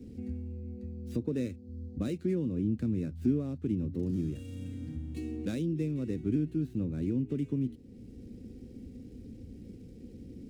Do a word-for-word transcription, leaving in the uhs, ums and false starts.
そこで、バイク用のインカムや通話アプリの導入や、ライン 電話で Bluetooth の外音取り込み機